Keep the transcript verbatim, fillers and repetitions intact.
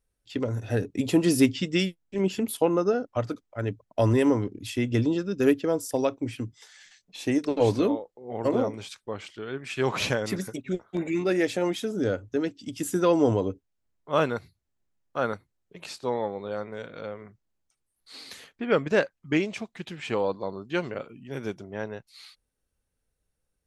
Ki ben he- ilk önce zeki değilmişim, sonra da artık hani anlayamam şey gelince de demek ki ben salakmışım şeyi İşte doğdu. o, orada Ama yanlışlık başlıyor. Öyle bir şey yok yani. ki biz iki ucunda yaşamışız ya. Demek ki ikisi de olmamalı. Aynen. Aynen. İkisi de olmamalı yani. em, bilmiyorum, bir de beyin çok kötü bir şey o anlamda diyorum ya. Yine dedim yani.